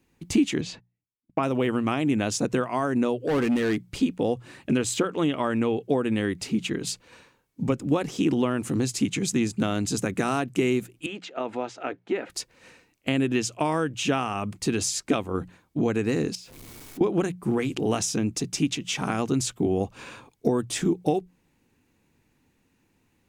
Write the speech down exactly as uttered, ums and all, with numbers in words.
teachers. By the way, reminding us that there are no ordinary people, and there certainly are no ordinary teachers. But what he learned from his teachers, these nuns, is that God gave each of us a gift, and it is our job to discover what it is. What, what a great lesson to teach a child in school, or to open